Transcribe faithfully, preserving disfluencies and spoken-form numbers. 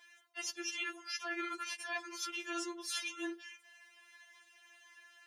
Es bestehen verschiedene Möglichkeiten, das Universum zu definieren.